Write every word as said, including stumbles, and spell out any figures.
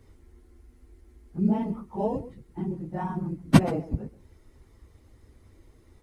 A man's coat and a diamond bracelet.